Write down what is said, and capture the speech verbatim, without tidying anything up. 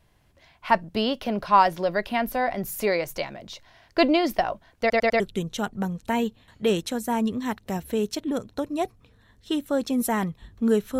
Hep B can cause liver cancer and serious damage. Good news though, they're, they're, they're... được tuyển chọn bằng tay để cho ra những hạt cà phê chất lượng tốt nhất. Khi phơi trên giàn, người phơi